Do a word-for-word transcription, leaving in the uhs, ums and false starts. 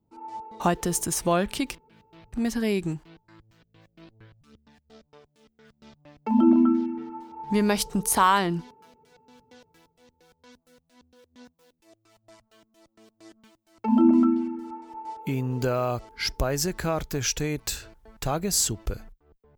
Heute ist es wolkig mit Regen. Wir möchten zahlen. In der Speisekarte steht Tagessuppe.